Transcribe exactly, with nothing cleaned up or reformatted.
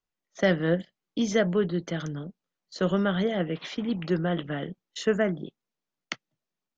Sa veuve, Isabeau de Ternan, se remaria avec Philippe de Malval, chevalier.